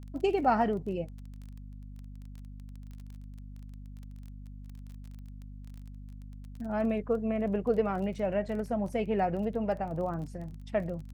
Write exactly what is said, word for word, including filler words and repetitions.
के बाहर होती है। यार मेरे को मेरा बिल्कुल दिमाग नहीं चल रहा, चलो समोसा ही खिला दूंगी, तुम बता दो आंसर, छੱਡो।